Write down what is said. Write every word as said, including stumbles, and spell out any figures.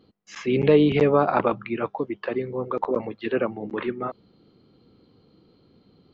Sindayiheba ababwira ko bitari ngombwa ko bamugerera mu murima